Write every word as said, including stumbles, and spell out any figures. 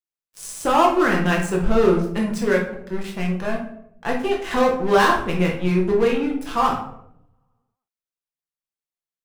Sovereign, I suppose, interrupted Grushenka. I can't help laughing at you, the way you talk.